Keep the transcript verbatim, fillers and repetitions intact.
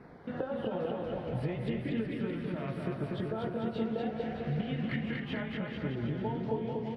Sonra zencefil ısırıcını sıkıp çıkardığı için bir küçük çay kaşığı limon koyun.